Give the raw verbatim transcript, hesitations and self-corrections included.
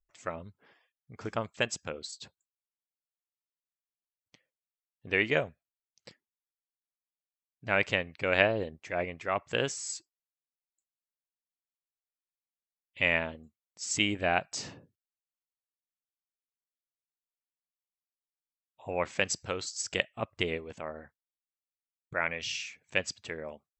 from and click on fence post. And there you go. Now I can go ahead and drag and drop this and see that all our fence posts get updated with our brownish fence material.